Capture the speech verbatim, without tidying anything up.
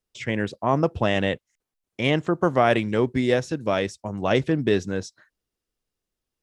trainers on the planet and for providing no B S advice on life and business